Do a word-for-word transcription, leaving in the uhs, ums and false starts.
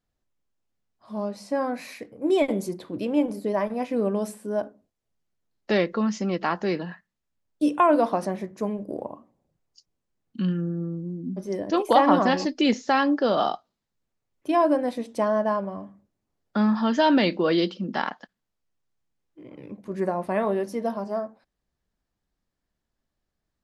好像是面积，土地面积最大应该是俄罗斯，对，恭喜你答对了。第二个好像是中国，我嗯，记得第中国好三个好像，像是第三个。第二个那是加拿大吗？嗯，好像美国也挺大的。嗯，不知道，反正我就记得好像